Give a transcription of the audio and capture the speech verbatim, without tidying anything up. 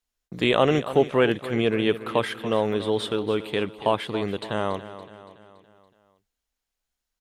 The unincorporated community of Koshkonong is also located partially in the town.